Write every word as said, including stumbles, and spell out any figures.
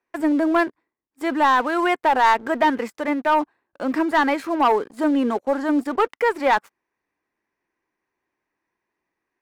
जोंदोंमोन जेब्ला बै वेटारआ गोदान रेस्टुरेन्टाव ओंखाम जानाय समाव जोंनि नखरजों जोबोद गाज्रि आखु